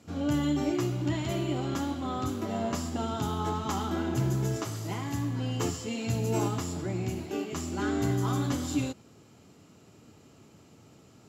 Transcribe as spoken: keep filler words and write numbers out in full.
Let me play among the stars. Let me see what's real. It's like on a tube.